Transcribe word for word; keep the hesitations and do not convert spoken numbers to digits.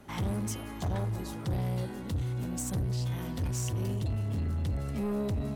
Hands are always red in sunshine I sleep. You